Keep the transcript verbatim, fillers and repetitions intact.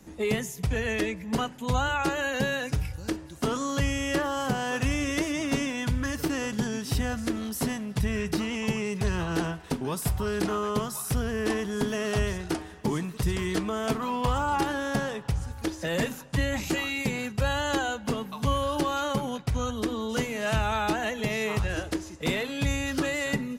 يسبق مطلعك ظل يا ريم مثل شمس تجينا وسط نص الليل وانتي مروعك. افتحي باب الضوى وطلي علينا يلي من